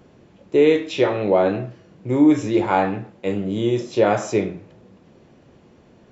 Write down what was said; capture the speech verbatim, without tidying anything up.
Teh Cheang Wan Loo Zihan and Yee Chia Hsing